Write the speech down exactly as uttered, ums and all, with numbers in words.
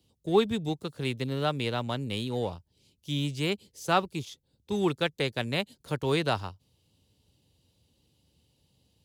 कोई बी बुक खरीदने दा मेरा मन नेईं होआ की जे सब किश धूड़-घट्टे कन्नै खटोए दा हा।